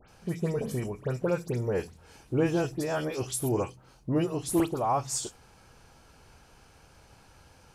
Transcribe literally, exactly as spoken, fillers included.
في كلمة فيبو كان ثلاث كلمات. ليجند يعني أسطورة، من أسطورة العصر